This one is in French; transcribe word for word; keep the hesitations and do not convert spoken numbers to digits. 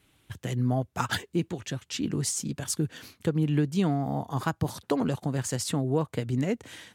Certainement pas. Et pour Churchill aussi, parce que, comme il le dit en, en rapportant leur conversation au War Cabinet,